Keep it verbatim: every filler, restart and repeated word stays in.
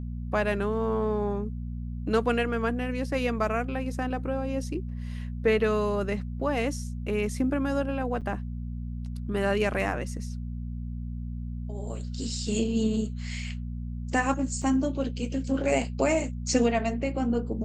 para no, no ponerme más nerviosa y embarrarla quizás en la prueba y así. Pero después eh, siempre me duele la guata. Me da diarrea a veces. Uy, qué heavy. Estaba pensando por qué te ocurre después. Seguramente cuando como